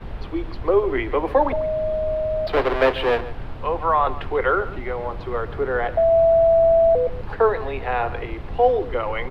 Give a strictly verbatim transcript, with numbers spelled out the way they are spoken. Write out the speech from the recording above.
this week's movie. But before we, just wanted to mention over on Twitter, if you go onto our Twitter at, currently have a poll going.